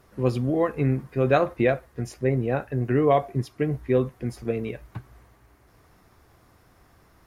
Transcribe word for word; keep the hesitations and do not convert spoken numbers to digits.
He was born in Philadelphia, Pennsylvania and grew up in Springfield, Pennsylvania.